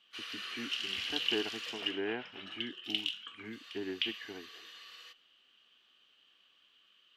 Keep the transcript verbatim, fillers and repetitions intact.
constitue une chapelle rectangulaire du où du et les écuries.